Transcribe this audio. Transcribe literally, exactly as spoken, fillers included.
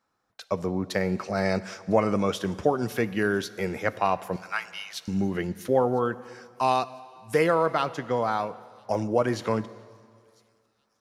of the Wu-Tang Clan, one of the most important figures in hip-hop from the nineties moving forward. Uh, they are about to go out on what is going to